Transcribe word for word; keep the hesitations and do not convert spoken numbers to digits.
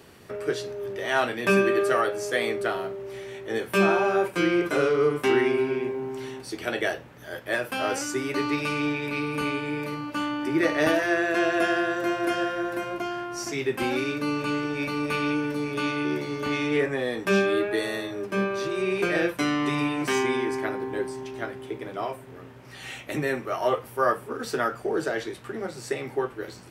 push it down and into the guitar at the same time. And then five, three, oh, three. So you kind of got uh, F, uh, C to D, D to F, C to D, and then G bend, G, F, D, C is kind of the notes that you're kind of kicking it off from. And then for our verse and our chorus, actually, it's pretty much the same chord progressions.